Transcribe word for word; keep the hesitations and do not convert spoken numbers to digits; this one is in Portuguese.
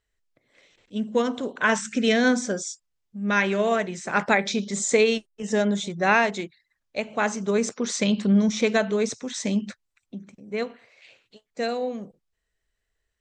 Enquanto as crianças maiores, a partir de seis anos de idade, é quase dois por cento, não chega a dois por cento, entendeu? Então,